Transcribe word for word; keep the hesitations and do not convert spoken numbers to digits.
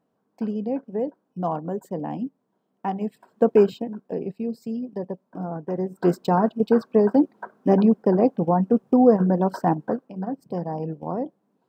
clean it with normal saline. And if the patient, if you see that the, uh, there is discharge which is present, then you collect one to two milliliters of sample in a sterile vial